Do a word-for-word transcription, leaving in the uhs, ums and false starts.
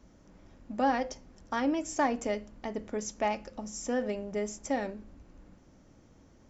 But I'm excited at the prospect of serving this term.